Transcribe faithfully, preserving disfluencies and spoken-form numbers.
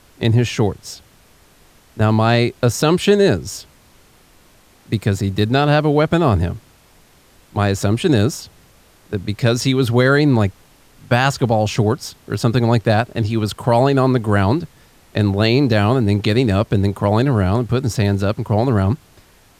in his shorts. Now, my assumption is, because he did not have a weapon on him, my assumption is that because he was wearing like basketball shorts or something like that, and he was crawling on the ground and laying down and then getting up and then crawling around and putting his hands up and crawling around,